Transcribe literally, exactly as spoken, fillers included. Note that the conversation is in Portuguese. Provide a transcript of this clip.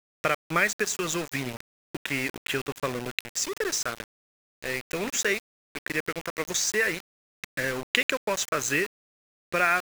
para mais pessoas ouvirem o que, o que eu tô falando aqui, se interessarem. É, então, eu não sei, eu queria perguntar para você aí, é, o que que eu posso fazer para